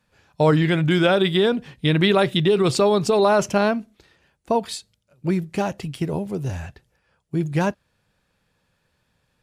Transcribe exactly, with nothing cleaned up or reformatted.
Oh, are you going to do that again? You're going to be like you did with so-and-so last time? Folks, we've got to get over that. We've got